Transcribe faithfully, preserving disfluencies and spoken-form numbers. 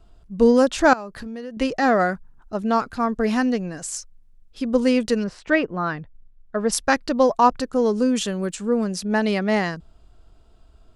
Boulatruelle committed the error of not comprehending this. He believed in the straight line, a respectable optical illusion which ruins many a man.